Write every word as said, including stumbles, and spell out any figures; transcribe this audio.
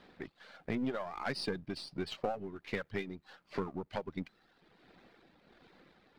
And, you know, I said this, this fall we were campaigning for Republican